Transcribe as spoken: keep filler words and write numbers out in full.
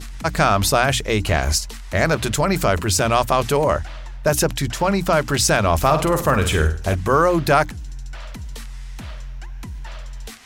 dot com slash ACAST and up to twenty-five percent off outdoor. That's up to twenty-five percent off outdoor furniture at burrow dot com.